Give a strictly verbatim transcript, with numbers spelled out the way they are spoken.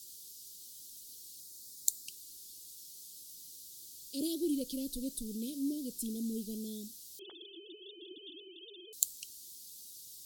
Aragurire kiratu gitune no gitina muigana.